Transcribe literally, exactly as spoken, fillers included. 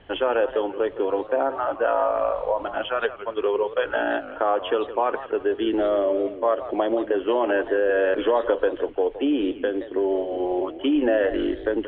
amenajare pe un proiect european, de a, o amenajare cu fonduri europene ca acel parc să devină un parc cu mai multe zone de joacă pentru copii, pentru tineri, pentru